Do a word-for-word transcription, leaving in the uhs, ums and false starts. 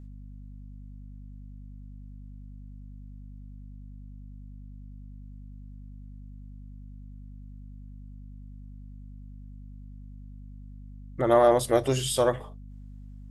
انا ما سمعتوش الصراحة.